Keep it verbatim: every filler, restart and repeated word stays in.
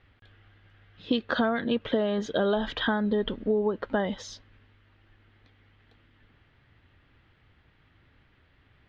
He currently plays a left-handed Warwick bass.